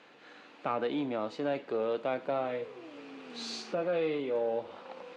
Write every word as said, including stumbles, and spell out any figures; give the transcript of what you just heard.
打的疫苗，现在隔了大概大概有